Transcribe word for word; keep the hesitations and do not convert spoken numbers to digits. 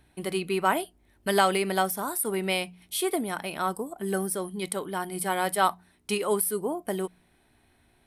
တတိပေးပါတယ်မလောက်လေးမလောက်စာဆိုပေမဲ့ရှိသမျှအိမ်အားကိုအလုံးစုံညှစ်ထုတ်လာနေကြတာကြောင့်ဒီအုပ်စုကိုဘလို့